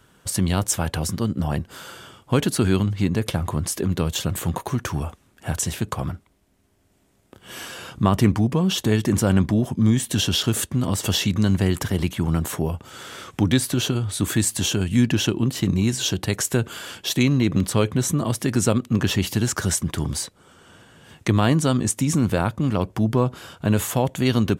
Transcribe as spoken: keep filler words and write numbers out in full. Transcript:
aus dem Jahr zweitausendneun. Heute zu hören hier in der Klangkunst im Deutschlandfunk Kultur. Herzlich willkommen. Martin Buber stellt in seinem Buch mystische Schriften aus verschiedenen Weltreligionen vor. Buddhistische, sufistische, jüdische und chinesische Texte stehen neben Zeugnissen aus der gesamten Geschichte des Christentums. Gemeinsam ist diesen Werken laut Buber eine fortwährende